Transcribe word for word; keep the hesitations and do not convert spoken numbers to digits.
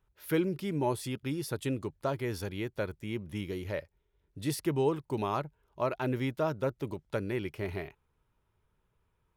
Film کی موسیقی سچن گپتا کے ذریعے ترتیب دی گئی ہے، جس کے بول کمار اور انویتا دت گپتن نے لکھے ہیں۔